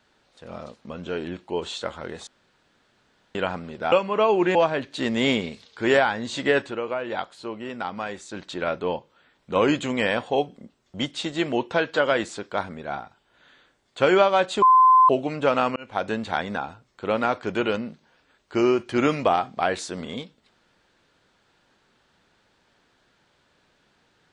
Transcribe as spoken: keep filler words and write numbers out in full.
제가 먼저 읽고 시작하겠습니다. 이러합니다. 그러므로 우리가 할지니 그의 안식에 들어갈 약속이 남아있을지라도 너희 중에 혹 미치지 못할 자가 있을까 함이라. 저희와 같이 복음 전함을 받은 자이나 그러나 그들은 그 들은 바 말씀이